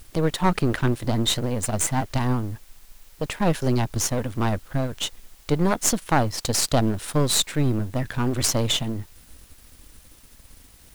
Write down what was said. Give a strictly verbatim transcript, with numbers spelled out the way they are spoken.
They were talking confidentially as I sat down. The trifling episode of my approach did not suffice to stem the full stream of their conversation.